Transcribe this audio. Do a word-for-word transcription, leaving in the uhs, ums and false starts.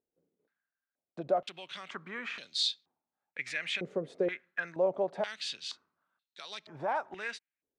Deductible contributions, exemption from state and local taxes. Got like that list